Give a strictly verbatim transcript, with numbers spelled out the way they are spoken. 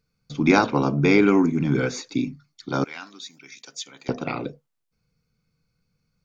Ha studiato alla Baylor University, laureandosi in recitazione teatrale.